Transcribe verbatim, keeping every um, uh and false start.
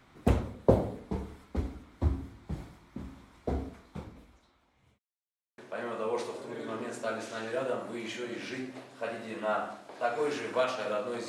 Помимо того, что в трудный момент стали с нами рядом, вы еще и жить хотите на такой же вашей родной земле.